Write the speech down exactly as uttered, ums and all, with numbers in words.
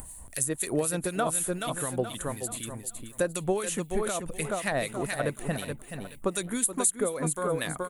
As if it wasn't if it enough, wasn't enough, he grumbled between his teeth, that the boy should pick up a hag without a penny. But the goose must go and burn now.